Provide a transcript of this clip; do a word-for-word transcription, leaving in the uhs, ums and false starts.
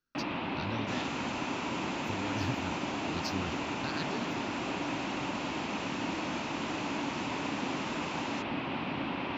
I know that for whatever it's worth. I, I do.